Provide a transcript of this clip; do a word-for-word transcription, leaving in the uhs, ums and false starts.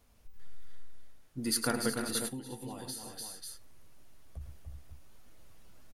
This carpet is full of lice.